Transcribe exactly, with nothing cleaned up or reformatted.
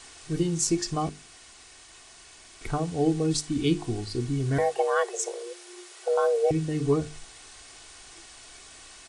within six months, become almost the equals of the American artisans among whom they work.